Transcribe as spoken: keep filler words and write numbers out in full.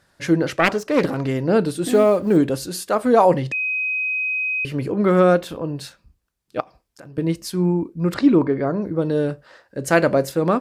schön erspartes Geld rangehen, ne? Das ist ja, nö, das ist dafür ja auch nicht. Ich mich umgehört und ja, dann bin ich zu Nutrilo gegangen über eine Zeitarbeitsfirma.